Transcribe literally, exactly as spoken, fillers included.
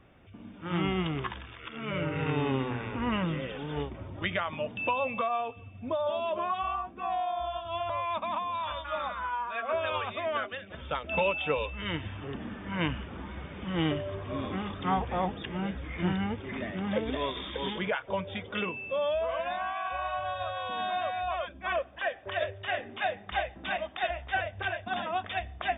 Mm. Mm. Mm. We got mofongo. Mofongo. Sancocho. Mm. Mm. Mm. Mm. Oh, oh. Mm. Mm. Mm. We got conchiclu.